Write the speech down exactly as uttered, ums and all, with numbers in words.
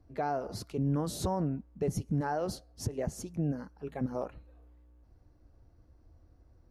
Agregados que no son designados se le asigna al ganador.